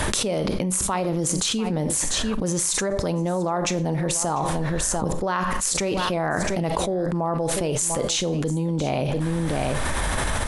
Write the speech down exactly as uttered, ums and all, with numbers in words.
kid, in spite of his achievements, was a stripling no larger than herself, with black, straight hair and a cold marble face that chilled the noonday.